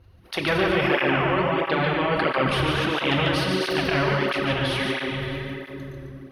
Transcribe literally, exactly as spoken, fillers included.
Together they had an hour-long dialogue about social analysis and outreach ministry.